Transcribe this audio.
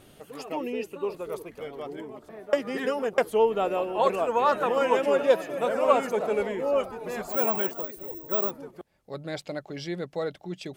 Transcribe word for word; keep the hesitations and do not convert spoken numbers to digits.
Što niste došli da ga slikate? Ide, ide umet djecu ovuda da odrlate. Od Hrvata nemoj djecu. Na hrvatskoj televiziji. Mislim, sve namještali. Garantujem. Od meštana koji žive pored kuće u